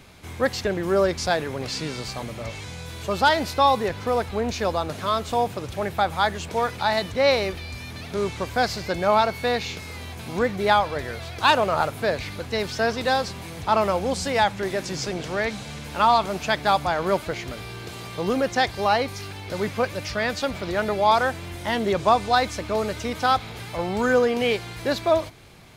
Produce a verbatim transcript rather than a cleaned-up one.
Rick's going to be really excited when he sees this on the boat. So as I installed the acrylic windshield on the console for the twenty-five Hydrosport, I had Dave, who professes to know how to fish, rig the outriggers. I don't know how to fish, but Dave says he does. I don't know, we'll see after he gets these things rigged, and I'll have them checked out by a real fisherman. The Lumitec lights that we put in the transom for the underwater and the above lights that go in the T-top are really neat. This boat